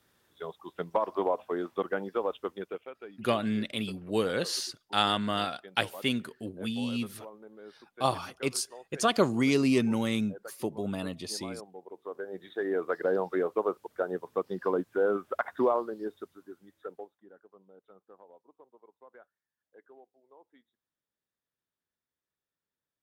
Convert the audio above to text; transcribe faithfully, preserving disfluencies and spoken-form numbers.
gotten any worse. Um, uh, I think we've. Oh, it's it's like a really annoying Football Manager season.